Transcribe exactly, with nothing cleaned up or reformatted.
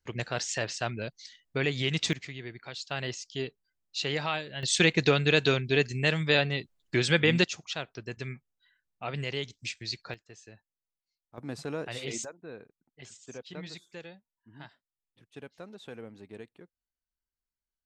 ne kadar sevsem de böyle yeni türkü gibi birkaç tane eski şeyi ha, hani sürekli döndüre döndüre dinlerim ve hani gözüme benim de çok çarptı dedim abi nereye gitmiş müzik kalitesi? Abi mesela Hani es, şeyden de Türkçe eski rapten de s- müzikleri Hı hı. heh, Türkçe rapten de söylememize gerek yok.